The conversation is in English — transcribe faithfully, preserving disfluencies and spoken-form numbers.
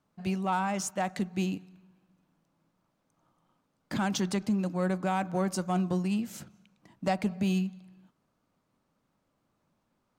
be lies, that could be contradicting the word of God, words of unbelief. That could be